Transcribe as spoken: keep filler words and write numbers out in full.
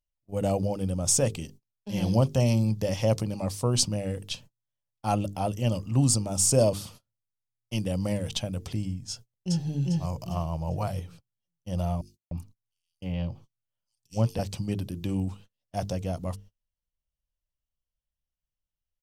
what I wanted in my second. Mm-hmm. And one thing that happened in my first marriage, I I ended up losing myself in that marriage trying to please mm-hmm. my, uh, my wife. And um and one thing I committed to do after I got my